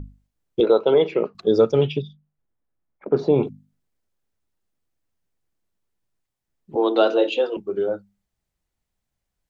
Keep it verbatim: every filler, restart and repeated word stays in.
Exatamente, ó. Exatamente isso. Tipo assim, O do atletismo, tá ligado?